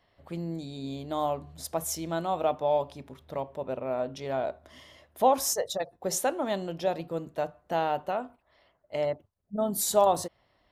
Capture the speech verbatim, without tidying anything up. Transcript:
Quindi no, spazi di manovra pochi purtroppo per girare. Forse, cioè, quest'anno mi hanno già ricontattata, eh, non so se